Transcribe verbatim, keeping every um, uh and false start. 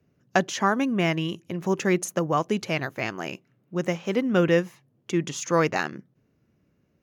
A charming Manny infiltrates the wealthy Tanner family with a hidden motive to destroy them.